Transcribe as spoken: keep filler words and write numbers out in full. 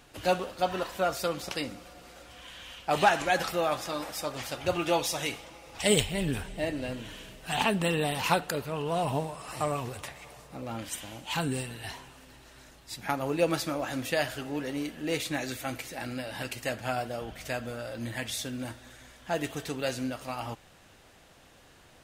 قبل قبل اختيار الصراط المستقيم أو بعد بعد اختيار الصراط المستقيم قبل الجواب الصحيح. إيه إلا إلا الحمد لله حقق الله رغبتك. الله المستعان. الحمد لله. سبحان الله. واليوم أسمع واحد مشايخ يقول يعني ليش نعزف عن عن هالكتاب هذا وكتاب المنهاج السنة، هذه كتب لازم نقرأها.